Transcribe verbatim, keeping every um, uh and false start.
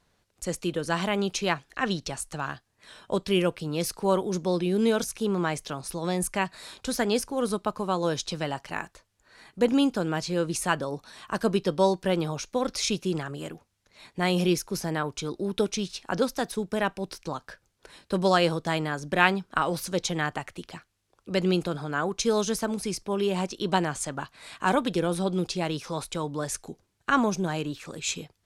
Cesty do zahraničia a víťazstvá. O tri roky neskôr už bol juniorským majstrom Slovenska, čo sa neskôr zopakovalo ešte veľakrát. Badminton Matejovi sadol, ako by to bol pre neho šport šitý na mieru. Na ihrisku sa naučil útočiť a dostať súpera pod tlak. To bola jeho tajná zbraň a osvedčená taktika. Badminton ho naučil, že sa musí spoliehať iba na seba a robiť rozhodnutia rýchlosťou blesku. A možno aj rýchlejšie.